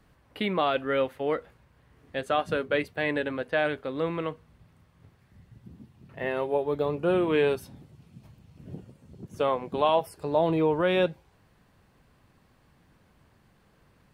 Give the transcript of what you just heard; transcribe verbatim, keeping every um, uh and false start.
key mod rail for it. It's also base painted in metallic aluminum. And what we're going to do is some gloss colonial red.